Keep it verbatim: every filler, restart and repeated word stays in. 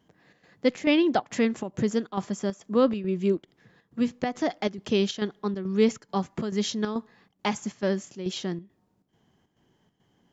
The training doctrine for prison officers will be reviewed, with better education on the risk of positional asphyxiation.